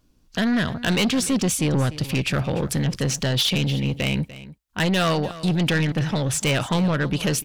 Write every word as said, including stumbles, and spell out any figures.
I don't know. I'm interested to see what the future holds and if this does change anything. I know even during the whole stay-at-home order, because